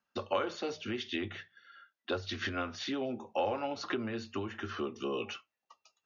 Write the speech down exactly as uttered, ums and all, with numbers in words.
Es ist äußerst wichtig, dass die Finanzierung ordnungsgemäß durchgeführt wird.